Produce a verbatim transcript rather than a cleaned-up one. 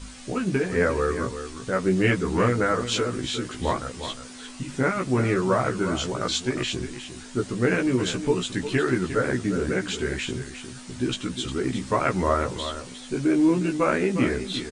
One day, however, having made the run out of seventy-six miles, he found when he arrived at his last station that the man who was supposed to carry the bag to the next station, a distance of eighty-five miles, had been wounded by Indians.